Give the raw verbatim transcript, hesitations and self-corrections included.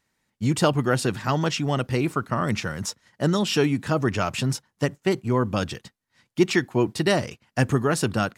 You tell Progressive how much you want to pay for car insurance, and they'll show you coverage options that fit your budget. Get your quote today at Progressive dot